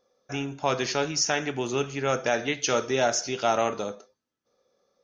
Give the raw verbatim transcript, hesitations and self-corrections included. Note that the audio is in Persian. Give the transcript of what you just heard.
قدیم پادشاهی سنگ بزرگی را در یک جادهی اصلی قرار داد.